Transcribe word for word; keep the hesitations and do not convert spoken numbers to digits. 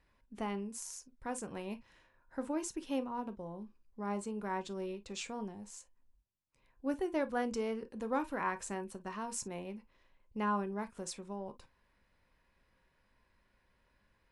Thence, presently, her voice became audible, rising gradually to shrillness. With it there blended the rougher accents of the housemaid, now in reckless revolt.